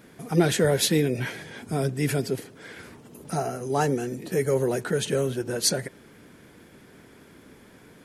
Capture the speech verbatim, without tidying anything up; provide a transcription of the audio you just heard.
I'm not sure I've seen a defensive uh, lineman take over like Chris Jones did that second.